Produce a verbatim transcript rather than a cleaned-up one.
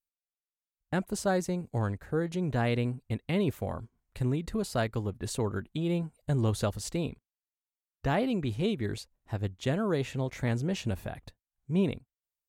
Emphasizing or encouraging dieting in any form can lead to a cycle of disordered eating and low self-esteem. Dieting behaviors have a generational transmission effect, meaning